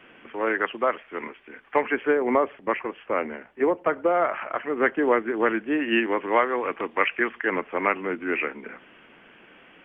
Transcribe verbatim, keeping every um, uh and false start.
своей государственности, в том числе у нас в Башкортостане. И вот тогда Ахмед Заки Валиди и возглавил это башкирское национальное движение.